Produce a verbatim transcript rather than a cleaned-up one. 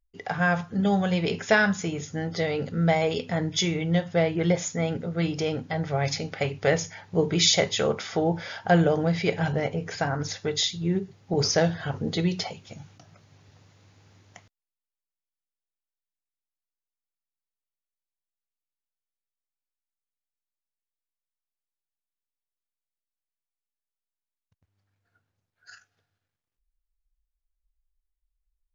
have normally the exam season during May and June, where your listening, reading and writing papers will be scheduled for, along with your other exams which you also happen to be taking.